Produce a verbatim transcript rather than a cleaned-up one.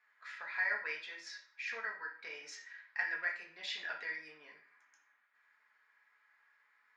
for higher wages, shorter workdays, and the recognition of their union.